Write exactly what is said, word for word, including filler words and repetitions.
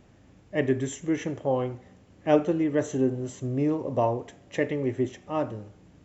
At the distribution point elderly residents mill about chatting with each other